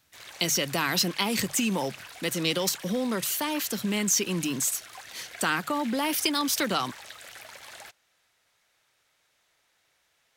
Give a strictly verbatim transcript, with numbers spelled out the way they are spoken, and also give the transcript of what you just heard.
En zet daar zijn eigen team op, met inmiddels honderdvijftig mensen in dienst. Taco blijft in Amsterdam.